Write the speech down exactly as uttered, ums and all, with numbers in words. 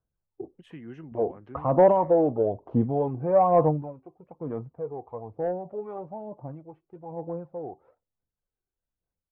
그치, 요즘 뭐 뭐 안 되는 게 없지. 가더라도 뭐 기본 회화 정도는 조금 조금 연습해서 가서 써보면서 다니고 싶기도 하고 해서